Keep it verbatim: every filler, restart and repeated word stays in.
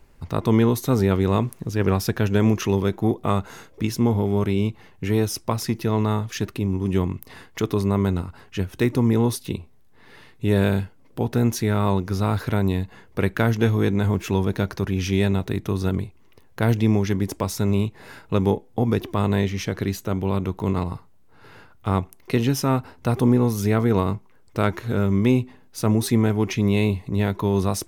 A táto milosť sa zjavila, zjavila sa každému človeku a písmo hovorí, že je spasiteľná všetkým ľuďom. Čo to znamená? Že v tejto milosti je potenciál k záchrane pre každého jedného človeka, ktorý žije na tejto zemi. Každý môže byť spasený, lebo obeť Pána Ježiša Krista bola dokonalá. A keďže sa táto milosť zjavila, tak my sa musíme voči nej nejako